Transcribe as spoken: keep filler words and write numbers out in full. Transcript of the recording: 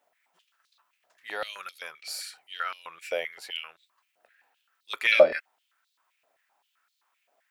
your own events, your own things, you know. Look at, Oh yeah.